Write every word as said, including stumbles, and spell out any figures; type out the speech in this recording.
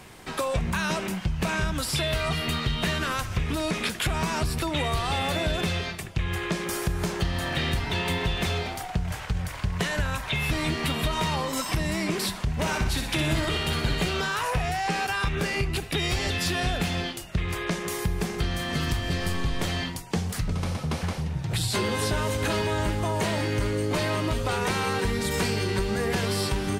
Go out by myself and I look across the water, and I think of all the things what you do. In my head I make a picture, 'cause since I've come on home, well, my body's been a mess.